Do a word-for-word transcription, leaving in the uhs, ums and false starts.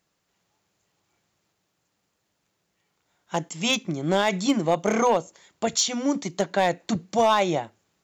ответь мне на один вопрос почему ты такая тупая